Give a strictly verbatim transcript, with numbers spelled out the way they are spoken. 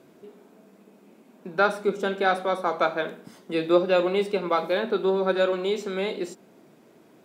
दस क्वेश्चन के आसपास आता है। जो दो हज़ार उन्नीस की हम बात करें तो दो हज़ार उन्नीस में इस